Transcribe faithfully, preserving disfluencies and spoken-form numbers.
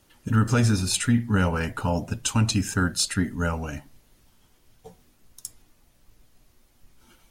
It replaces a street railway called the Twenty-third Street Railway.